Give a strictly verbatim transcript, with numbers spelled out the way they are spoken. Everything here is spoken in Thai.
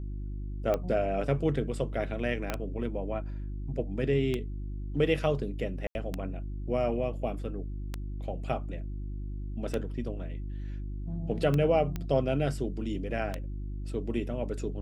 แต่แต่ถ้าพูดถึงประสบการณ์ครั้งแรกนะผมก็เลยมองว่าผมไม่ได้ไม่ได้เข้าถึงแก่นแท้ของมันอะว่าว่าความสนุกของผับเนี่ยมันสนุกที่ตรงไหนผมจำได้ว่าตอนนั้นน่ะสูบบุหรี่ไม่ได้สูบบุหรี่ต้องเอาไปสูบ